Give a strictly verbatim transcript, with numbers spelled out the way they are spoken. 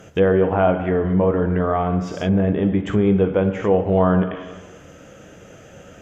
There you'll have your motor neurons, and then in between the ventral horn